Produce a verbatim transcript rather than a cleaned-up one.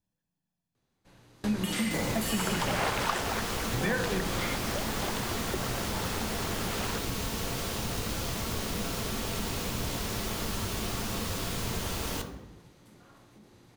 There is